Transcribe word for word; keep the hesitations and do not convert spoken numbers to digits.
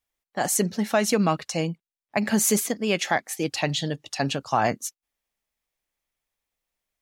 that simplifies your marketing and consistently attracts the attention of potential clients.